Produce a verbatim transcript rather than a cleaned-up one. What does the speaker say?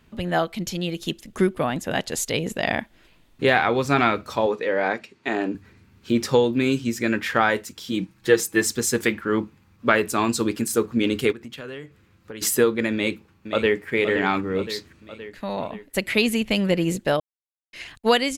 hoping they'll continue to keep the group going so that just stays there. Yeah, I was on a call with Eric, and he told me he's going to try to keep just this specific group by its own so we can still communicate with each other, but he's still going to make, make other creator other, now groups. Other, other, cool. Other. It's a crazy thing that he's built. What is